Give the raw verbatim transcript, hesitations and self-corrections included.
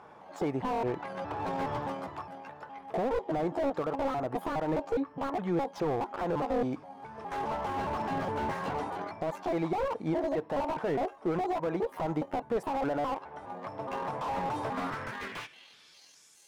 செய்திகள். கோவிட் பதினைந்து தொடர்பான விசாரணைக்கு டபிள்யூ எச் ஓ அனுமதி. ஆஸ்திரேலியா இந்திய தலைவர்கள் இணையவழி சந்தித்து பேச உள்ளனர்.